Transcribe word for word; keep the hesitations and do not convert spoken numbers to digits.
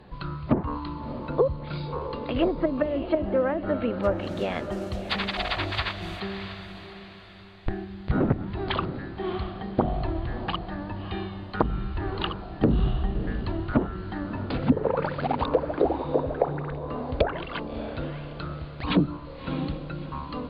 Oops, I guess I better check the recipe book again.